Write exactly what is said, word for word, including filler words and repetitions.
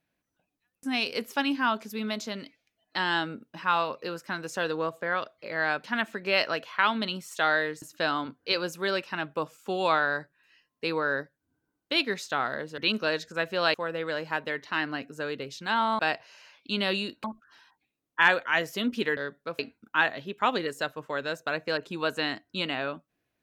It's funny how, because we mentioned um, how it was kind of the start of the Will Ferrell era. Kind of forget like how many stars film. It was really kind of before they were bigger stars, or Dinklage, because I feel like before they really had their time, like Zooey Deschanel. But you know, you, I, I assume Peter. Before, I, he probably did stuff before this, but I feel like he wasn't, you know,